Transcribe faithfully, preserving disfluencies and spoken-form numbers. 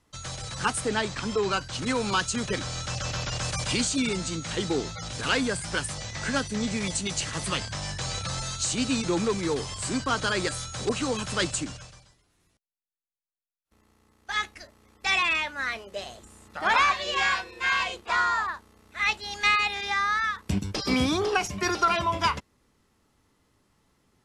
かつてない感動が君を待ち受ける。 ピーシー エンジン待望ダライアスプラスくがつにじゅういちにち発売。 シーディー ロムロム用スーパーダライアス好評発売中。僕ドラえもんです。ドラビアンナイト始まるよ。みんな知ってるドラえもんが